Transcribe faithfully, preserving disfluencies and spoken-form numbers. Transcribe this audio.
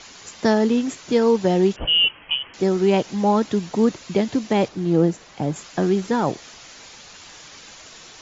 sterling still very cheap. They'll react more to good than to bad news as a result.